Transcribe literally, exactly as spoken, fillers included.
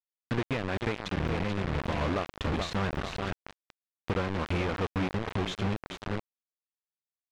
And again I take to the name of our luck to be silent. Would I not hear her breathing close to me?